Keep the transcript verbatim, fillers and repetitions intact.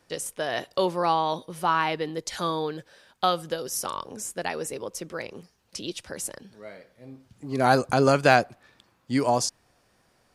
just the overall vibe and the tone of those songs that I was able to bring to each person. Right. And, you know, I, I love that you also